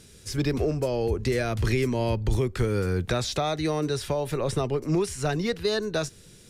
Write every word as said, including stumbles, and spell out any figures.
Mit dem Umbau der Bremer Brücke. Das Stadion des VfL Osnabrück muss saniert werden. Das